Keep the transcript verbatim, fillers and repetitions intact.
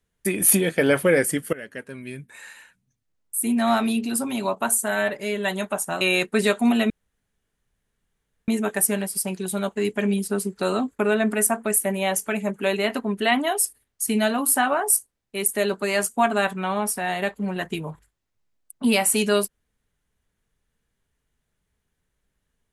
Sí, sí, ojalá fuera así por acá también. Sí, no, a mí incluso me llegó a pasar el año pasado. Eh, pues yo acumulé mis vacaciones, o sea, incluso no pedí permisos y todo. Recuerdo la empresa, pues tenías, por ejemplo, el día de tu cumpleaños, si no lo usabas, este, lo podías guardar, ¿no? O sea, era acumulativo. Y así dos